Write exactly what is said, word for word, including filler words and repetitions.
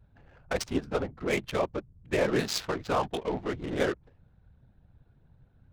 I see it's done a great job, but there is, for example, over here,